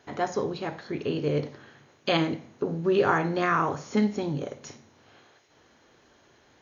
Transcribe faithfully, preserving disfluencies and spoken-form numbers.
That's what we have created, and we are now sensing it.